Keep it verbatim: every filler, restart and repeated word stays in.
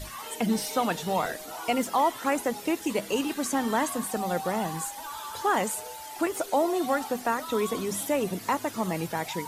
and so much more. And is all priced at fifty to eighty percent less than similar brands. Plus, Quince only works with factories that use safe and ethical manufacturing